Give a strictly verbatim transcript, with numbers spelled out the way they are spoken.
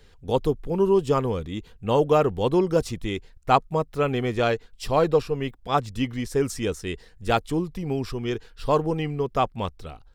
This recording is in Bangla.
গত পনেরো জানুয়ারি নওগাঁর বদলগাছীতে তাপমাত্রা নেমে যায় ছয় দশমিক পাঁচ ডিগ্রি সেলসিয়াসে, যা চলতি মৌসুমের সর্বনিম্ন তাপমাত্রা